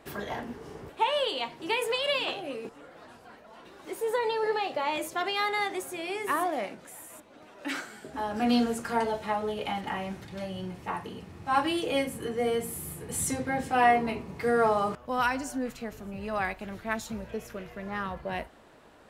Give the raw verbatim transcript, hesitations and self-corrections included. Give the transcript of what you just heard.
for them. Hey, you guys made it! Hey. This is our new roommate, guys. Fabiana, this is... Alex. uh, my name is Carla Pauli and I am playing Fabi. Fabi is this super fun girl. Well, I just moved here from New York and I'm crashing with this one for now, but